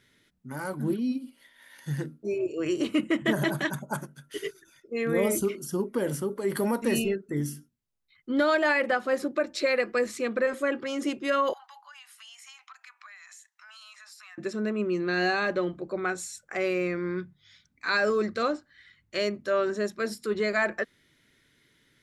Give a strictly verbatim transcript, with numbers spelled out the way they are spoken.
Ah, oui. Sí, oui. Sí, No, oui. su- súper, súper. ¿Y cómo te Sí. sientes? No, la verdad fue súper chévere, pues siempre fue al principio un poco difícil porque pues mis estudiantes son de mi misma edad o un poco más em, adultos, entonces pues tú llegar